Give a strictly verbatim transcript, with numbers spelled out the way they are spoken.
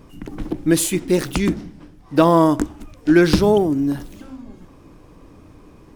me suis perdu dans le jaune.